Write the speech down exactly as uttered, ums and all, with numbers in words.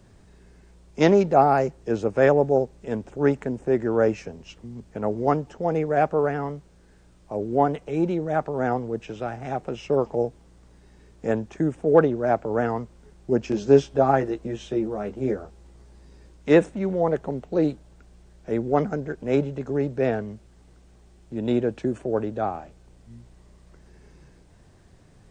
Any die is available in three configurations. In a one twenty wraparound, a one eighty wraparound, which is a half a circle, and two forty wraparound, which is this die that you see right here. If you want to complete a one hundred eighty degree bend, you need a two forty die.